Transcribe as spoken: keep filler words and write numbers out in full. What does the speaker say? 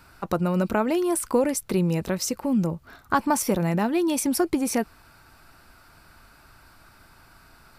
западного направления скорость три метра в секунду. Атмосферное давление семьсот пятьдесят